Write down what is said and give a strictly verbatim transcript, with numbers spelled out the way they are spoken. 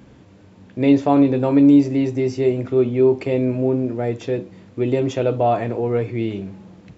names found in the nominees' list this year include Eu Keng Mun Richard William Shellabear and Ore Huiying